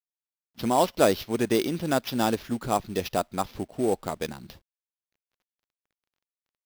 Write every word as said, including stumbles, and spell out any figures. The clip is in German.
Zum Ausgleich wurde der internationale Flughafen der Stadt nach Fukuoka benannt.